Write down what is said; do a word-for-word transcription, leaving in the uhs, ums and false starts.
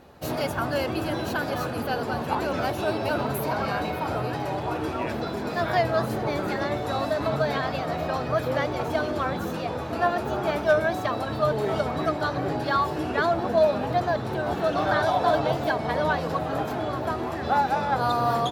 世界强队毕竟是上届世锦赛的冠军，对我们来说就没有什么思想压力，放手一搏。那可以说四年前的时候在诺顿雅典的时候，你和曲甘姐相拥而泣。那么今年就是说想过说自己有更高的目标，然后如果我们真的就是说能拿到一枚奖牌的话，有个什么庆祝的方式吗？呃。